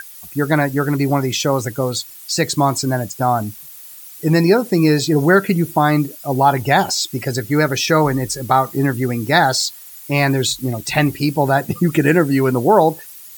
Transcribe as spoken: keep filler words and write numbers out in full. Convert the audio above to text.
You're gonna you're gonna be one of these shows that goes six months and then it's done. And then the other thing is, you know, where could you find a lot of guests? Because if you have a show and it's about interviewing guests, and there's, you know, ten people that you could interview in the world,